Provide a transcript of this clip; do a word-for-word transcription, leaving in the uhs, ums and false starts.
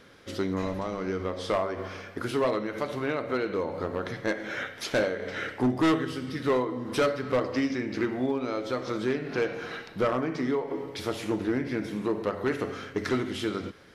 Stringono la mano agli avversari e questo guarda mi ha fatto venire la pelle d'oca, perché cioè, con quello che ho sentito in certe partite in tribuna da certa gente, veramente io ti faccio i complimenti innanzitutto per questo e credo che sia da